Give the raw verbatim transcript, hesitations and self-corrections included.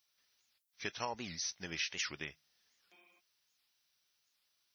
کتابی است نوشته شده.